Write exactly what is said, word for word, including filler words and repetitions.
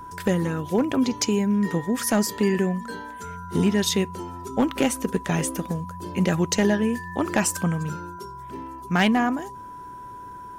Quelle rund um die Themen Berufsausbildung, Leadership und Gästebegeisterung in der Hotellerie und Gastronomie. Mein Name